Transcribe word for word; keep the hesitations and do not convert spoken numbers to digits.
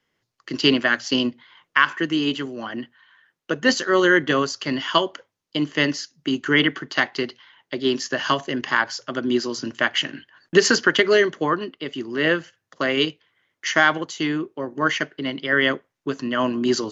containing vaccine after the age of one, but this earlier dose can help infants be greater protected against the health impacts of a measles infection. This is particularly important if you live, play, travel to, or worship in an area with known measles